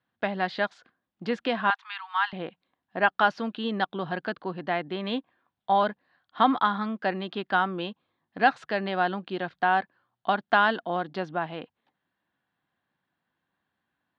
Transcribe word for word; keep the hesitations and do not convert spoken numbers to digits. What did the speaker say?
پہلا شخص جس کے ہاتھ میں رومال ہے رقاصوں کی نقل و حرکت کو ہدایت دینے اور ہم آہنگ کرنے کے کام میں رقص کرنے والوں کی رفتار اور تال اور جذبہ ہے۔